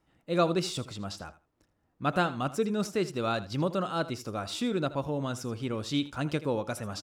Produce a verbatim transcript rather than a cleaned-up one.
笑顔で試食しました。また祭りのステージでは地元のアーティストがシュールなパフォーマンスを披露し観客を沸かせました。